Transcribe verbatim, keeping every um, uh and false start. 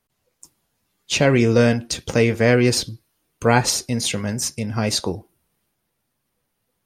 Cherry learned to play various brass instruments in high school.